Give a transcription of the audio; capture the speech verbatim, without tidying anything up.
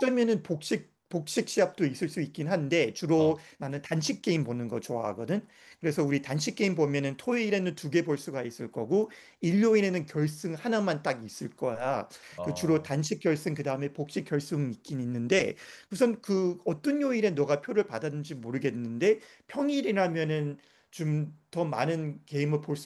어쩌면은 복식 복식 시합도 있을 수 있긴 한데 주로 어, 나는 단식 게임 보는 거 좋아하거든. 그래서 우리 단식 게임 보면은 토요일에는 두 개 볼 수가 있을 거고 일요일에는 결승 하나만 딱 있을 거야. 그 주로 어, 단식 결승 그다음에 복식 결승 있긴 있는데 우선 그 어떤 요일에 너가 표를 받았는지 모르겠는데 평일이라면은 좀 더 많은 게임을 볼